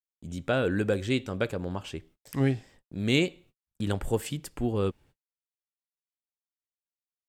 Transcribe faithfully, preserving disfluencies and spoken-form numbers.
Il dit pas le bac G est un bac à bon marché. Oui. Mais il en profite pour euh,